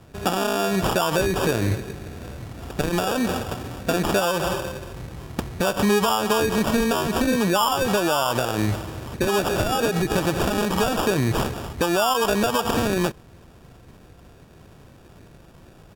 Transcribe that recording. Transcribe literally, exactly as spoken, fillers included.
and salvation. Amen? And so, let's move on, Galatians two nineteen. We are the law then. It was added because of transgression. The law would have never came